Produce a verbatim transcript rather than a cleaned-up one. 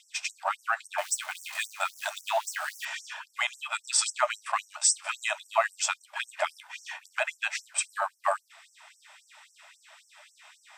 and the military. We know that this is coming from a civilian lawyers at the Pentagon. Many ministers are, are